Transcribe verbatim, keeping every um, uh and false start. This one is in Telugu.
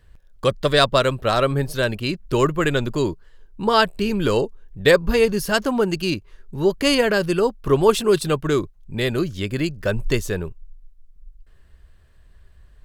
కొత్త వ్యాపారం ప్రారంభించడానికి తోడ్పడినందుకు మా టీంలో డెబ్బై ఐదు శాతం మందికి ఒకే ఏడాదిలో ప్రొమోషన్ వచ్చినప్పుడు నేను ఎగిరి గంతేసాను.